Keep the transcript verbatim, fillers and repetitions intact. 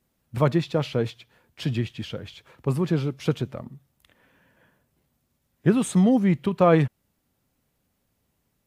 dwadzieścia sześć, trzydzieści sześć. Pozwólcie, że przeczytam. Jezus mówi tutaj